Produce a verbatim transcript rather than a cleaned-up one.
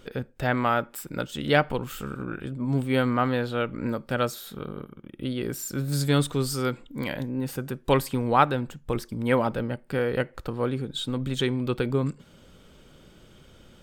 temat, znaczy ja poruszy, mówiłem mamie, że no teraz jest w związku z nie, niestety polskim ładem, czy polskim nieładem, jak, jak kto woli, chociaż no bliżej mu do tego